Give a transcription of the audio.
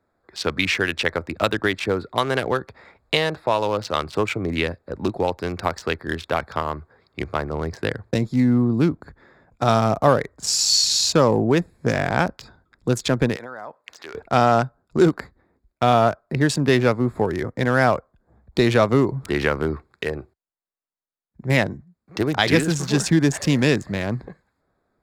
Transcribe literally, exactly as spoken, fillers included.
So be sure to check out the other great shows on the network and follow us on social media at luke walton talks lakers dot com. You can find the links there. Thank you, Luke. Uh, all right. So with that, let's jump into in or out. Let's do it. Uh, Luke, uh, here's some deja vu for you. In or out? Deja vu. Deja vu. In. Man, Did we I guess this, this is just who this team is, man.